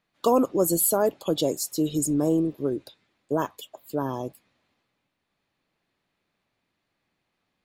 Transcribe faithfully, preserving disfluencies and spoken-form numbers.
Gone was a side project to his main group, Black Flag.